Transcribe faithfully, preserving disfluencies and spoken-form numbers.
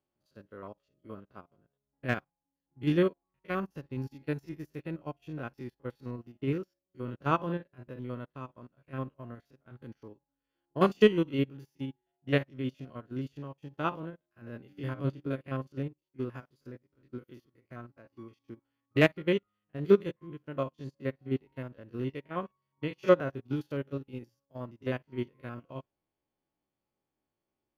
center option. You want to tap on it. Yeah. Below account settings, you can see the second option that is personal details. You want to tap on it, and then you want to tap on account ownership and control. Once here, you'll be able to see deactivation or deletion option. Tap on it, and then if you have multiple accounts linked, you'll have to select a particular Facebook account that you wish to deactivate, and you'll get two different options: deactivate account and delete account. Make sure that the blue circle is on the deactivate account option.